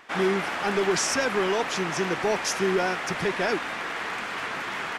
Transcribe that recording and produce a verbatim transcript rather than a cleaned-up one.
move, and there were several options in the box to uh, to pick out.